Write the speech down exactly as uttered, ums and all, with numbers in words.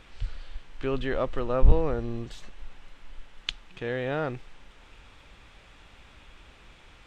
build your upper level and carry on.